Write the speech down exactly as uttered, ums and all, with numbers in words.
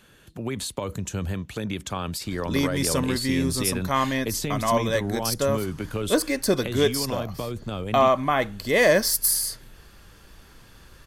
We've spoken to him, him plenty of times here on Leave the radio. Leave me some reviews and some and comments on all of that good right stuff. Because let's get to the good stuff. As you and I both know. Uh, my guests